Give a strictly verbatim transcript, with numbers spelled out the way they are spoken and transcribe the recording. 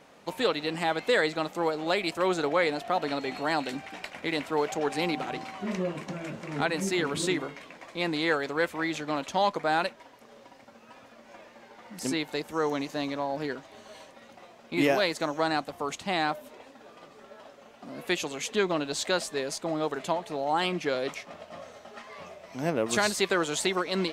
the field. He didn't have it there. He's going to throw it late. He throws it away, and that's probably going to be grounding. He didn't throw it towards anybody. I didn't see a receiver in the area. The referees are going to talk about it. Let's see if they throw anything at all here. Either yeah. way, it's going to run out the first half. Uh, officials are still going to discuss this, going over to talk to the line judge. Man, was... Trying to see if there was a receiver in the